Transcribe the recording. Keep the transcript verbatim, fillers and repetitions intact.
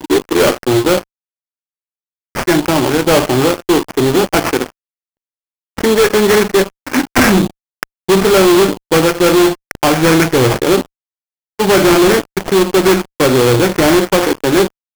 Buraya attığımızda işlem tamamlıyor. Daha sonra soğuttuğumuzu açarız. Şimdi öncelikle yıldırlarımızın bacaklarını harcayla başlayalım. Bu bacağımızın iki nokta beş bacağı olacak. Yani paketlerinden